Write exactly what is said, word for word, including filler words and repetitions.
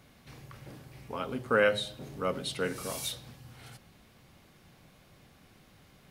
Lightly press, rub it straight across.